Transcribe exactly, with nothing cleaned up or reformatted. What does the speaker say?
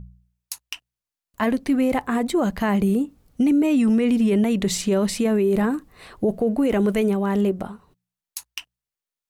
Aruti wĩra a Jua Kali nĩ meyumĩririe na indo ciao cia wĩra gũkũngũĩra mũthenya wa Labour.